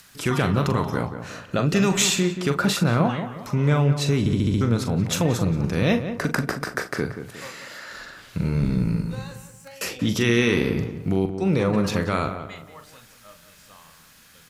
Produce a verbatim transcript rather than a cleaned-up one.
기억이 안 나더라고요. 람디는 혹시 기억하시나요? 분명 제 이 부르면서 엄청 웃었는데 크크크크크크. 음... 이게 뭐 꼭 내용은 제가